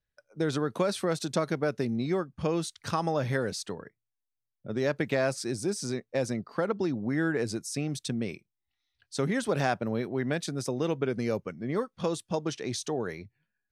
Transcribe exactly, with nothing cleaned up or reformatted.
there's a request for us to talk about the New York Post Kamala Harris story. Uh, the Epic asks, is this as, as incredibly weird as it seems to me? So here's what happened. We, we mentioned this a little bit in the open. The New York Post published a story